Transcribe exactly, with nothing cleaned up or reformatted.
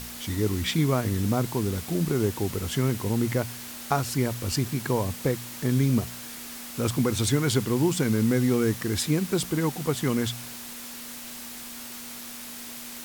Shigeru Ishiba en el marco de la Cumbre de Cooperación Económica Asia-Pacífico APEC en Lima. Las conversaciones se producen en medio de crecientes preocupaciones